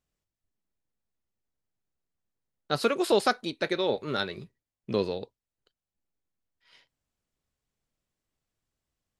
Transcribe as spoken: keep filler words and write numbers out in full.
あ、それこそさっき言ったけど、うん、あれにどうぞ。